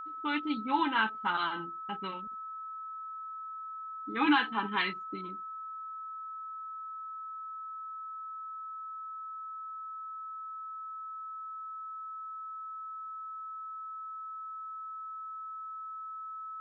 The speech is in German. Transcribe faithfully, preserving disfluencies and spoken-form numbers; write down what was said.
Schildkröte Jonathan. Also Jonathan heißt sie.